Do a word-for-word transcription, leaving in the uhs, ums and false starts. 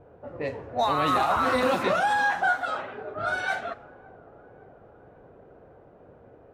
네. 와, 야무지게.